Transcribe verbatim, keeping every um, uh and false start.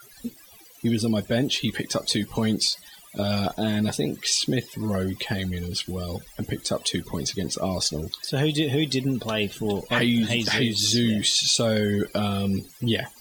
he was on my bench. He picked up two points. Uh, and I think Smith Rowe came in as well and picked up two points against Arsenal. So who did who didn't play for uh, Jesus? Jesus. Yeah. So um, yeah,